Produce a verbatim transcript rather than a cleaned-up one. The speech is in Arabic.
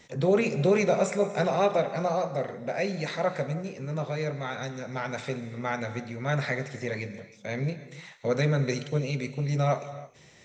دوري دوري ده اصلا انا اقدر انا اقدر باي حركه مني ان انا اغير مع معنى فيلم، معنى فيديو، معنى حاجات كتيره جدا، فاهمني؟ هو دايما بيكون ايه، بيكون لينا راي.